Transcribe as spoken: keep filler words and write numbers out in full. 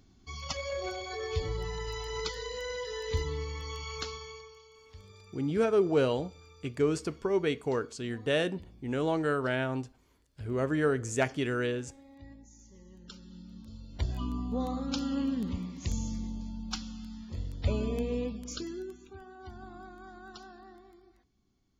When you have a will, it goes to probate court. So you're dead, you're no longer around, whoever your executor is.